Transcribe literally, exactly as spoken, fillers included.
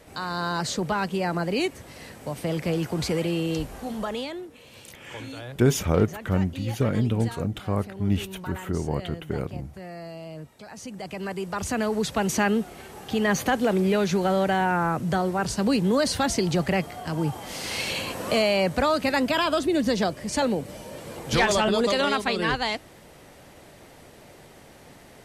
a sopar aquí a Madrid o a fer el que ell consideri convenient. Deshalb kann dieser Änderungsantrag nicht befürwortet werden. Clàssic d'aquest matí. Barça, aneu-vos pensant quina ha estat la millor jugadora del Barça avui. No és fàcil, jo crec, avui. Eh, però queda encara dos minuts de joc. Salmo. Ja, al Salmo li queda una feinada, eh?